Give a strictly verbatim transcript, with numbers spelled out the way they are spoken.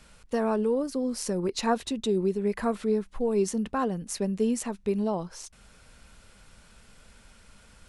There are laws also which have to do with the recovery of poise and balance when these have been lost.